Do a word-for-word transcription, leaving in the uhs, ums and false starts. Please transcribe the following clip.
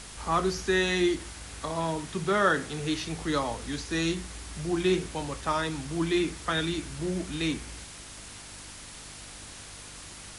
how to say um, to burn in Haitian Creole. You say boule one more time, boule, finally boule.